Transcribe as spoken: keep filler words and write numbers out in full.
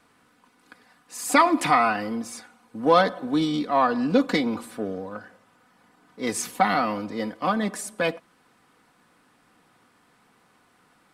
Sometimes what we are looking for is found in unexpected